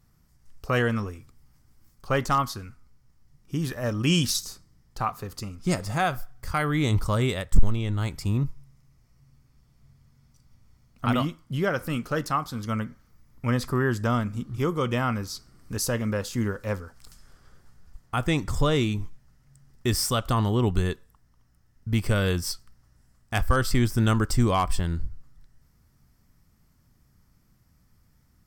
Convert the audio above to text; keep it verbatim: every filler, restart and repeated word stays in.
player in the league. Klay Thompson, he's at least top fifteen. Yeah, to have Kyrie and Klay at twenty and nineteen. I, I mean, you, you got to think Klay Thompson's going to, when his career is done, he, he'll go down as the second best shooter ever. I think Klay is slept on a little bit because at first he was the number two option.